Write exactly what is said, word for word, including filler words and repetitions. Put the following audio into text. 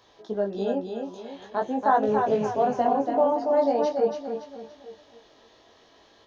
aquilo ali. Assim, sabe, eles foram até muito bons com a gente, porque